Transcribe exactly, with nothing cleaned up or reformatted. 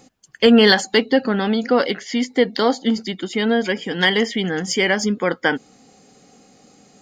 En el aspecto económico, existen dos instituciones regionales financieras importantes.